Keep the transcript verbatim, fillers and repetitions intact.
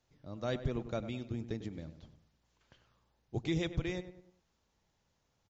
andai pelo caminho do entendimento. O que repreende